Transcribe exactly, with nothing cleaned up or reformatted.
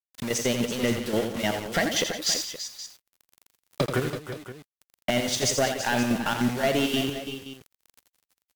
missing in adult male friendships. Okay. And it's just like I'm I'm ready